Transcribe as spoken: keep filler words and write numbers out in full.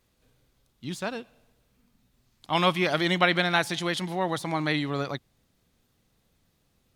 You said it. I don't know if you have anybody been in that situation before where someone maybe you were like,